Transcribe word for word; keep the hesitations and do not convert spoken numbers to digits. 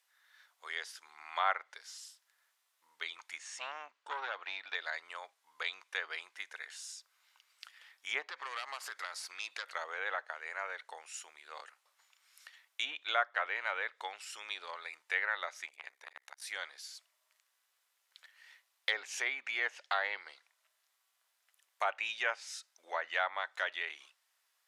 Hoy es martes veinticinco de abril del año veinte veintitrés. Y este programa se transmite a través de la cadena del consumidor. Y la cadena del consumidor le integran las siguientes estaciones. El seiscientos diez A M, Patillas, Guayama, Calley.